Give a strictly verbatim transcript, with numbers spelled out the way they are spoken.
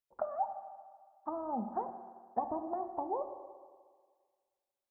はいはい、わかりましたよ。